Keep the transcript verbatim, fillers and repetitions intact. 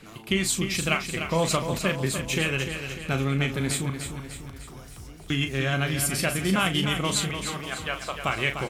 Che succederà? Che cosa potrebbe succedere? Naturalmente nessuno. Qui eh, analisti siate dei maghi nei prossimi giorni a Piazza Affari. Ecco,